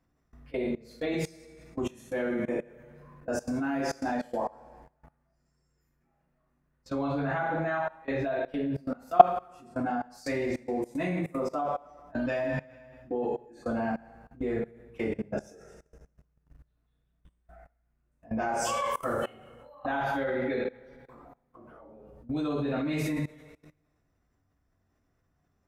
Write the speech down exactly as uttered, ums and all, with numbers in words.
Okay, space, which is very big. That's a nice, nice walk. So what's going to happen now is that the kitten is going to stop. She's going to say his boat's name, full stop, and then boat is going to give kitten the sit. And that's perfect. That's very good. Willow did amazing.